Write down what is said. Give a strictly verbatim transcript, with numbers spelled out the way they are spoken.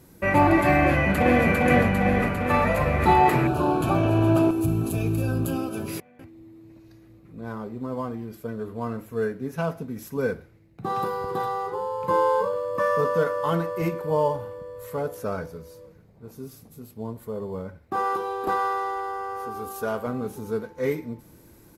Now, you might want to use fingers one and three. These have to be slid. But they're unequal fret sizes. This is just one fret away. This is a seven, this is an eight. And